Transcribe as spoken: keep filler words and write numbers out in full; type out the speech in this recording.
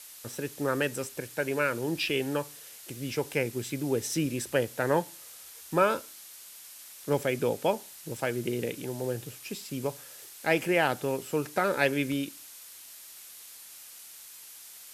una, stretta, una mezza stretta di mano, un cenno che ti dice ok, questi due si rispettano, ma lo fai dopo, lo fai vedere in un momento successivo. Hai creato soltanto, avevi